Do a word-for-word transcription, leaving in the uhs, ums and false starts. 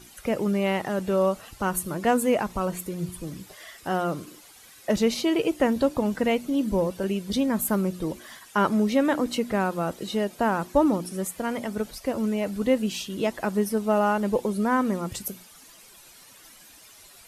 unie do pásma Gazy a Palestincům. Řešili i tento konkrétní bod lídři na summitu a můžeme očekávat, že ta pomoc ze strany Evropské unie bude vyšší, jak avizovala nebo oznámila